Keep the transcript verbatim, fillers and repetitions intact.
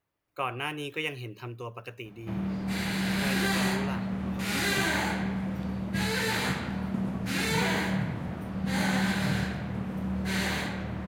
ก่อนหน้านี้ก็ยังเห็นทำตัวปกติดี ใครจะไปรู้ล่ะว่าเขาคิดยังไง?